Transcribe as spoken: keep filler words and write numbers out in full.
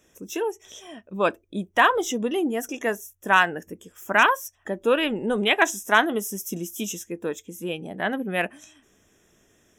случилось. Вот. И там еще были несколько странных таких фраз, которые, ну, мне кажется, странными со стилистической точки зрения, да, например,